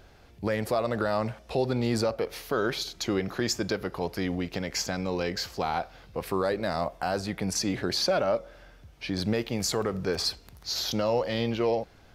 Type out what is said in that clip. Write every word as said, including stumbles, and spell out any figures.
Laying flat on the ground, pull the knees up at first. To increase the difficulty, we can extend the legs flat. But for right now, as you can see her setup, she's making sort of this snow angel.